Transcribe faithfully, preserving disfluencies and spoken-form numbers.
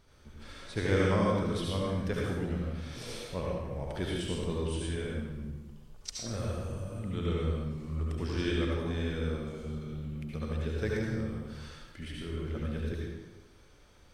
C'est carrément un établissement intercommunal. Voilà. Bon, après, ce sont adossés euh, le, le, le projet la connaît euh, dans la médiathèque, puisque la médiathèque